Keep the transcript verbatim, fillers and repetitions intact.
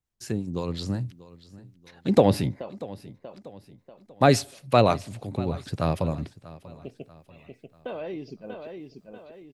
cem dólares, né? Então, assim. Mas vai lá, conclua o que você tava falando. Não, é isso, cara. Não, é isso, cara.